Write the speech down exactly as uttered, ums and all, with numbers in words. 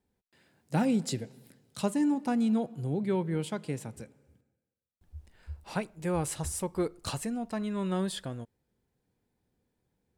だいいち部、風の谷の農業描写警察。はい、では早速風の谷のナウシカの